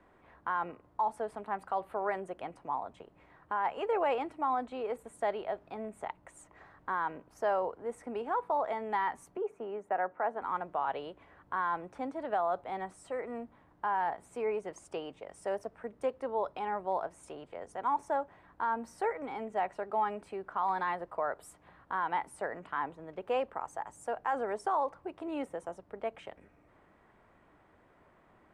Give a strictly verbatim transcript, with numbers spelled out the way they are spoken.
um, also sometimes called forensic entomology. Uh, either way, entomology is the study of insects. Um, so this can be helpful in that species that are present on a body um, tend to develop in a certain uh, series of stages. So it's a predictable interval of stages. And also, um, certain insects are going to colonize a corpse um, at certain times in the decay process. So as a result, we can use this as a prediction.